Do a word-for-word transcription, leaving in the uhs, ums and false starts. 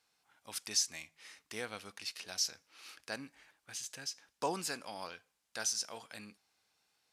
auf Disney. Der war wirklich klasse. Dann, was ist das? Bones and All. Das ist auch ein